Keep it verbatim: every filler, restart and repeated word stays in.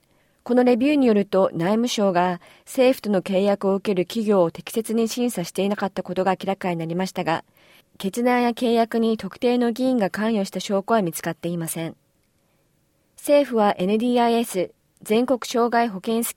このレビューによると、内務省が政府との契約を受ける企業を適切に審査していなかったことが明らかになりましたが、決断や契約に特定の議員が関与した証拠は見つかっていません。政府は エヌディーアイエス 全国障害保険ス